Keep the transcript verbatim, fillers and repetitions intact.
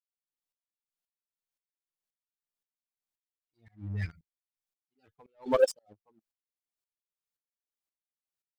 يعني ده أول مرة أسمع الأرقام دي.